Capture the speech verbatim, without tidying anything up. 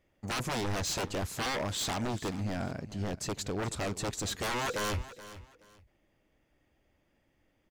hvorfor I har sat jer for at samle den her, de her tekster, otteogtredive tekster skrevet af